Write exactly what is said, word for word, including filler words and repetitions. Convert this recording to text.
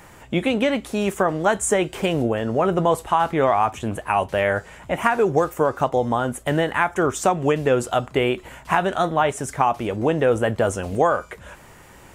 You can get a key from, let's say, Kinguin, one of the most popular options out there, and have it work for a couple of months, and then after some Windows update, have an unlicensed copy of Windows that doesn't work.